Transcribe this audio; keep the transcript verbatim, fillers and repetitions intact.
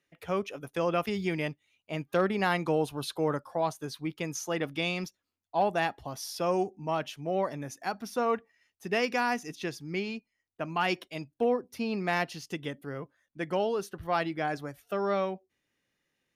coach of the Philadelphia Union, and thirty-nine goals were scored across this weekend's slate of games. All that plus so much more in this episode. Today, guys, it's just me, the mic, and fourteen matches to get through. The goal is to provide you guys with thorough